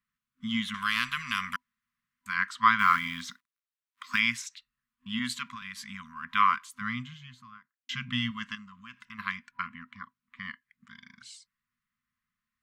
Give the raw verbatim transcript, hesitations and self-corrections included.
use random numbers, the x, y values, placed, used to place your dots. The ranges you select should be within the width and height of your canvas.